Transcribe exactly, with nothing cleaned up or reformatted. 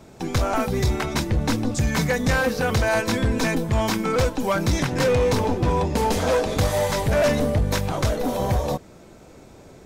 Ma vie, tu gagnas jamais l'une comme toi ni deux. Oh, oh, oh, oh. Hey.